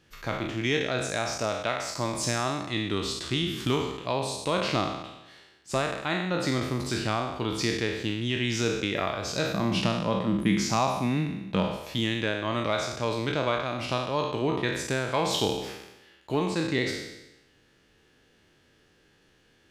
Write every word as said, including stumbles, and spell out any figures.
Kapituliert als erster DAX-Konzern Industrieflucht aus Deutschland. Seit hundertsiebenundfünfzig Jahren produziert der Chemieriese B A S F am Standort Ludwigshafen, doch vielen der neununddreißigtausend Mitarbeiter am Standort droht jetzt der Rauswurf. Grund sind die Ex